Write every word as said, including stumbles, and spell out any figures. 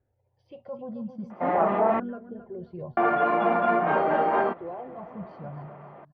Sí que vull insistir en la conclusió: el model actual no funciona.